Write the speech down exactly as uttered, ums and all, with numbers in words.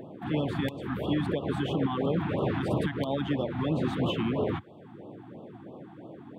P M C S for Fused Deposition Modeling. It's the technology that runs this machine.